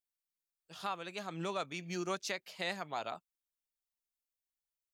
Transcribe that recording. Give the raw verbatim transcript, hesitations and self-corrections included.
हाँ, मतलब कि हम लोग अभी ब्यूरो चेक है हमारा।